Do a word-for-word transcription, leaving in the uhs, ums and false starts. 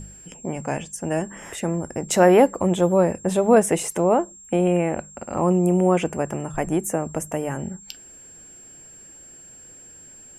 мне кажется, да. В общем, человек, он живое, живое существо, и он не может в этом находиться постоянно.